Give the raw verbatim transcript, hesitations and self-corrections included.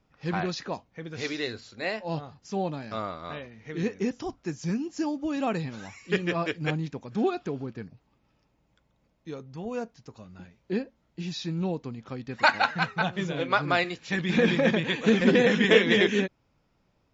ヘビ年か。ヘビ年。ヘビですね。あ、そうなんや。うんうん、ヘビです。え、えとって全然覚えられへんわ。今何とか。どうやって覚えてんの？いや、どうやってとかはない。え必死にノートに書いてとか。ないない。ま、毎日。ヘビヘビヘビヘビヘビヘビ。